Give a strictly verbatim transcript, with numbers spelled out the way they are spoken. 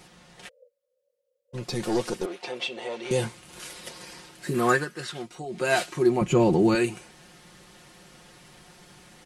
Let me take a look at the retention head here. So, you know, I got this one pulled back pretty much all the way.